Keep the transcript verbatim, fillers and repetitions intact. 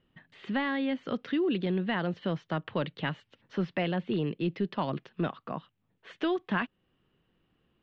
Sveriges och troligen världens första podcast som spelas in i totalt mörker. Stort tack!